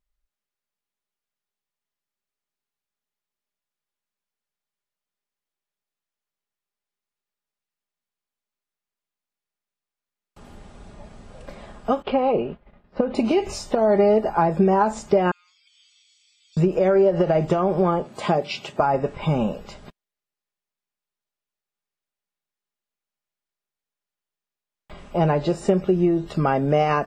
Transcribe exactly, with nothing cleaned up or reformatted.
Okay, so to get started, I've masked down the area that I don't want touched by the paint. And I just simply used my matte